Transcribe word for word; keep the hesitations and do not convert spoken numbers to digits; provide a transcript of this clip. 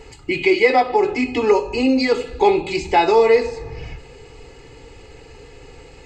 y que lleva por título Indios Conquistadores,